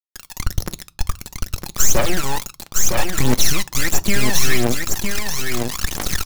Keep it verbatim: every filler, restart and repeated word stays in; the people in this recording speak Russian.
Салют, салют, включи детский режим.